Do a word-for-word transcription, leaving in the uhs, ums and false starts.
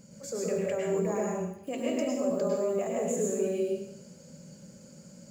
rồi đập đầu bộ đoàn, hiện vết thương của tôi đã được xử lý.